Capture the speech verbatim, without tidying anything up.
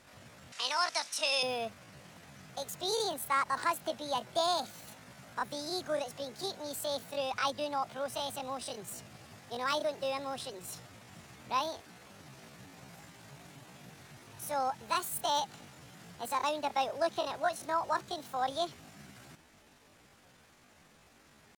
In order to experience that, there has to be a death of the ego that's been keeping you safe through, I do not process emotions. You know, I don't do emotions, right? So this step is around about looking at what's not working for you